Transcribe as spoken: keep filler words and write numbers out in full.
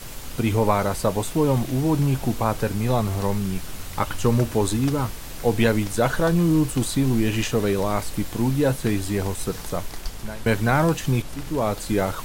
Prihovára sa vo svojom úvodníku páter Milan Hromník. A k čomu pozýva? Objaviť zachraňujúcu silu Ježišovej lásky prúdiacej z jeho srdca. Najmä v náročných situáciách